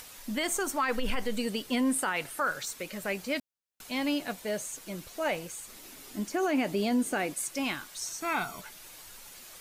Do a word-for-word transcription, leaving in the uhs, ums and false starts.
This is why we had to do the inside first, because I didn't put any of this in place until I had the inside stamped. So